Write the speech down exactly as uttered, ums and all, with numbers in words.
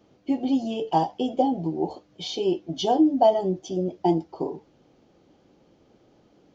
Publié à Édimbourg chez John Ballantyne and Co.